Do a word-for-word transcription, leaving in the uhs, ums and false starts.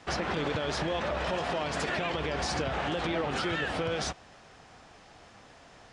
Particularly with those World Cup qualifiers to come against uh, Libya on June the first.